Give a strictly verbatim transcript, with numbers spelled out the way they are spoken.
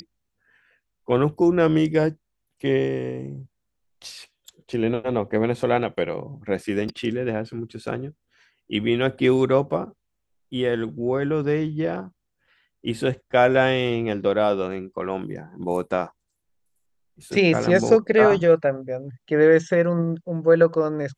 Conozco una amiga que, ch- chilena no, que es venezolana, pero reside en Chile desde hace muchos años y vino aquí a Europa y el vuelo de ella hizo escala en El Dorado, en Colombia, en Bogotá. Hizo Sí, escala sí, en eso creo Bogotá. yo también, que debe ser un, un vuelo con